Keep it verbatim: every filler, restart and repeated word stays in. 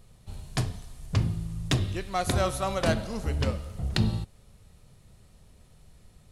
Get myself some of that Goofy Duck.